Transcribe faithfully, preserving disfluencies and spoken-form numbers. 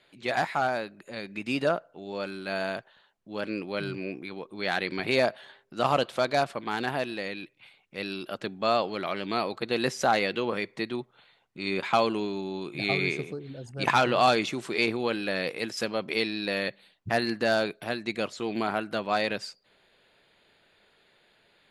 جائحة جديدة ولا وال مم. وال ويعني ما هي ظهرت فجأة، فمعناها ال... ال... الأطباء والعلماء وكده لسه يا دوب هيبتدوا يحاولوا يحاولوا يشوفوا ايه الاسباب يحاولوا وكده. اه يشوفوا ايه هو ال... ايه السبب، ايه ال... هل ده هل دي جرثومة، هل ده فيروس.